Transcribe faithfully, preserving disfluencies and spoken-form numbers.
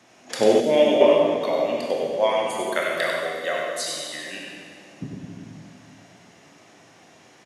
土瓜灣港島灣附近有冇幼稚園？